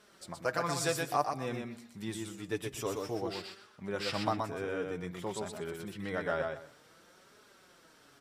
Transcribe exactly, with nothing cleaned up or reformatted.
Da kann man sich sehr viel abnehmen, wie, so, wie der Typ so euphorisch und wieder charmant äh, den, den Close einfällt. Finde ich mega geil.